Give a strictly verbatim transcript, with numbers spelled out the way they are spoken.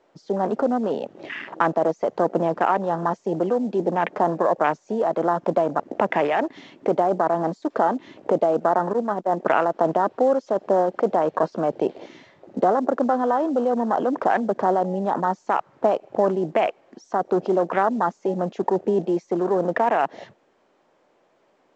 kelangsungan ekonomi. Antara sektor perniagaan yang masih belum dibenarkan beroperasi adalah kedai pakaian, kedai barangan sukan, kedai barang rumah dan peralatan dapur serta kedai kosmetik. Dalam perkembangan lain, beliau memaklumkan bekalan minyak masak pek polybag satu kilogram masih mencukupi di seluruh negara.